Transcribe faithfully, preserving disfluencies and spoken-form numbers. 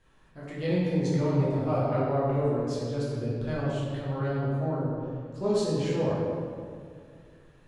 After getting things going at the hut, I walked over and suggested that Pal should come around the corner, close inshore.